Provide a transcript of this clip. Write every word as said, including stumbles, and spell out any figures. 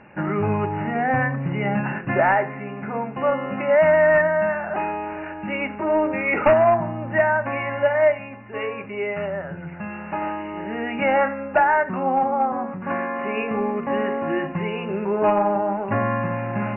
如天间，在晴空分别，几幅女红将以泪堆叠，誓言斑驳，竟无自私经过。